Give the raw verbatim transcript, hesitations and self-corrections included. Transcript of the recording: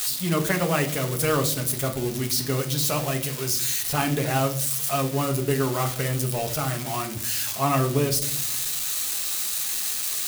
you know, kind of like uh, with Aerosmith a couple of weeks ago, it just felt like it was time to have uh, one of the bigger rock bands of all time on on our list.